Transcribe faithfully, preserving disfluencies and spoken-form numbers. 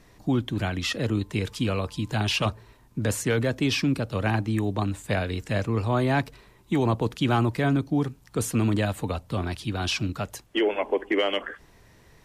kulturális erőtér kialakítása. Beszélgetésünket a rádióban felvételről hallják. Jó napot kívánok, elnök úr! Köszönöm, hogy elfogadta a meghívásunkat. Jó napot kívánok!